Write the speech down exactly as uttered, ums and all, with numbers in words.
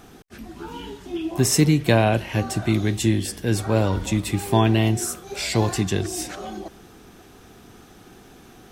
The city guard had to be reduced as well due to finance shortages.